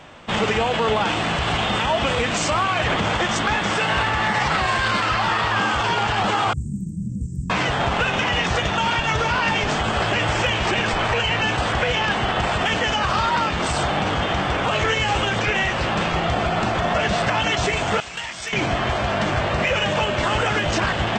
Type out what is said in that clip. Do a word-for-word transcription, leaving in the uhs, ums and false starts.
For the overlap. Alba inside. It's Messi! The medicine man arrives and sends his flaming spear into the hearts of Real Madrid. Astonishing from Messi. Beautiful counter-attack.